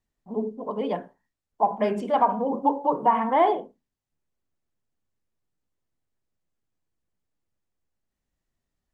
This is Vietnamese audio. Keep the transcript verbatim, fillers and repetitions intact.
Đúng, đúng cái gì nhỉ? Bọc đấy chính là bọc bụi, bụi, bụi vàng đấy.